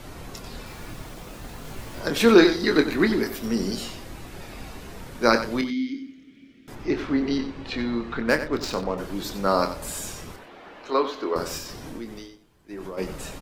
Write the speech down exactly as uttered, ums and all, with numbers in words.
I'm sure you'll agree with me that we, if we need to connect with someone who's not close to us, we need the right